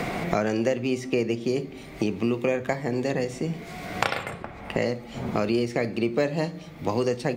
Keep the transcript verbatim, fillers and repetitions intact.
और अंदर भी इसके देखिए ये ब्लू कलर का है अंदर ऐसे, खैर। और ये इसका ग्रिपर है, बहुत अच्छा